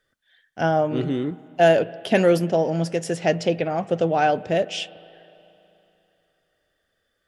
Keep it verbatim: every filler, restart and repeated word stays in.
Um, mm-hmm. uh, Ken Rosenthal almost gets his head taken off with a wild pitch.